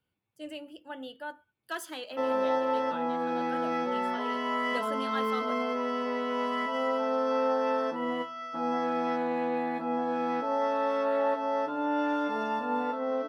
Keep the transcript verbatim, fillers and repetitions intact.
จริง ๆ พี่ วันนี้ก็ ก็ใช้ไอ้แผ่นใหญ่นี้ไปก่อนนะคะ แล้วก็เดี๋ยวพรุ่งนี้ค่อย เดี๋ยวคืนนี้ออย forward